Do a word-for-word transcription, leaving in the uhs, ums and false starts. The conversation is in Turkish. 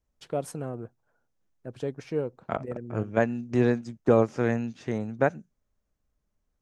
çıkarsın abi. Yapacak bir şey yok A- derim ben. Ben direkt Galatasaray'ın şeyini ben